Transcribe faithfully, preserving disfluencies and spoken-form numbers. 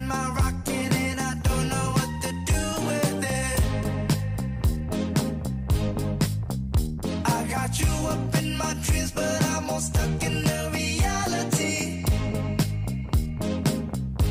My rocket and I don't know what to do with it. I got you up in my dreams, but I'm all stuck in the reality.